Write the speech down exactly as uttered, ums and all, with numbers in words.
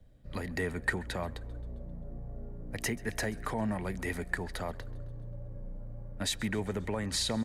like David Coulthard. I take the tight corner like David Coulthard. I speed over the blind summer